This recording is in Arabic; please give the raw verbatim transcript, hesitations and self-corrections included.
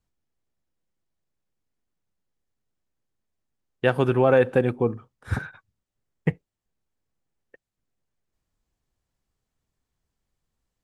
ياخد الورق التاني كله.